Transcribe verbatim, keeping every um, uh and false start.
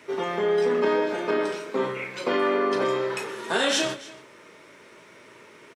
Un jour